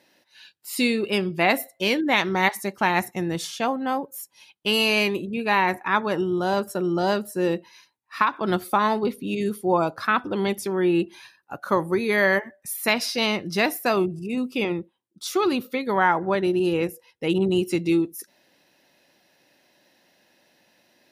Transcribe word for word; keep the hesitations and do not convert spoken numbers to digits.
to invest in that masterclass in the show notes. And you guys, I would love to love to hop on the phone with you for a complimentary a career session, just so you can truly figure out what it is that you need to do